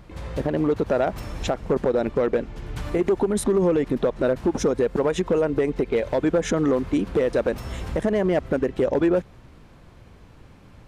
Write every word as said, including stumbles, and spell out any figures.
এখানে মূলত তারা স্বাক্ষর প্রদান করবেন। এই ডকুমেন্টসগুলো হলেই কিন্তু আপনারা খুব সহজে প্রবাসী কল্যাণ ব্যাংক থেকে অভিবাসন লোনটি পেয়ে যাবেন। এখানে আমি আপনাদেরকে অভিবাসন